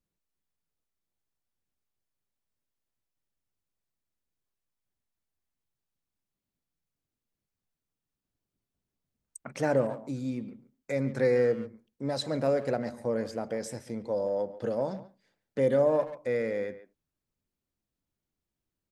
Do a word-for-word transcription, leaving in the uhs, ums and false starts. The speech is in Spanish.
Claro, y entre, me has comentado de que la mejor es la P S cinco Pro, pero eh,